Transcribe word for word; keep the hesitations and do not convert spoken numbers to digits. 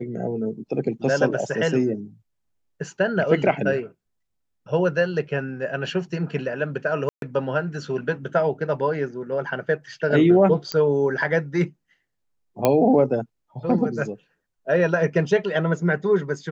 فيلم قوي، انا قلت لك لا القصه لا بس حلو. الاساسيه. استنى اقول الفكره لك حلوه. طيب. هو ده اللي كان انا شفت يمكن الاعلان بتاعه، اللي هو يبقى مهندس والبيت بتاعه كده بايظ، واللي هو الحنفيه بتشتغل ايوه، بالكوبس والحاجات دي. هو ده هو ده هو ده. بالظبط. ايوه لا كان شكلي انا ما سمعتوش بس